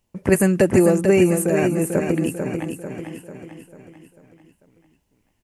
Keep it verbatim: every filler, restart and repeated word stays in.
representativos de esa, de esa película.